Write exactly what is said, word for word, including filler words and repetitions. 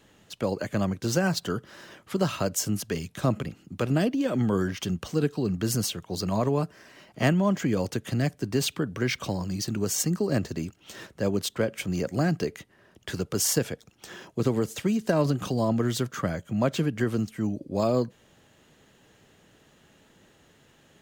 spelled economic disaster for the Hudson's Bay Company. But an idea emerged in political and business circles in Ottawa and Montreal to connect the disparate British colonies into a single entity that would stretch from the Atlantic to the Pacific. With over three thousand kilometers of track, much of it driven through wild